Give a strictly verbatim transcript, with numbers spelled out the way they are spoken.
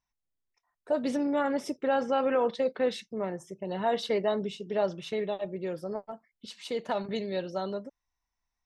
Tabii bizim mühendislik biraz daha böyle ortaya karışık bir mühendislik. Hani her şeyden bir şey, biraz bir şeyler biliyoruz ama hiçbir şey tam bilmiyoruz, anladın?